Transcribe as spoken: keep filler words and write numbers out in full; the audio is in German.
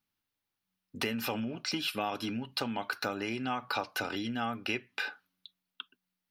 Denn vermutlich war die Mutter Magdalena Katharina geb.